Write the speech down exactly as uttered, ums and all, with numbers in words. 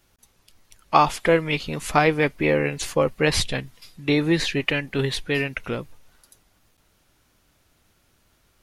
After making five appearances for Preston, Davies returned to his parent club.